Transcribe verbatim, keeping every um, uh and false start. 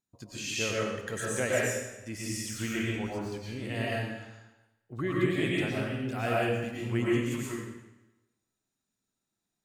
wanted to share because, guys, this is really important to me, and we're doing it. I mean, I've been waiting for